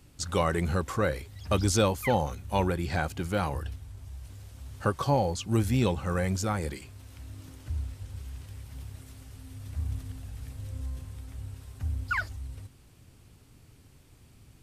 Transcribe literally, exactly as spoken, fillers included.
guarding her prey, a gazelle fawn already half devoured. Her calls reveal her anxiety.